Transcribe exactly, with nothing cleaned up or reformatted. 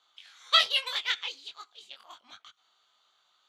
哎呀妈呀！哎呦哎呦我的妈！